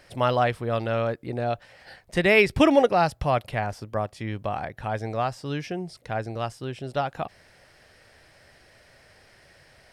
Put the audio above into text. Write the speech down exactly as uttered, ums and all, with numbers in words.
It's my life. We all know it. You know, today's Put 'em on the Glass podcast is brought to you by Kaizen Glass Solutions, kaizen glass solutions dot com.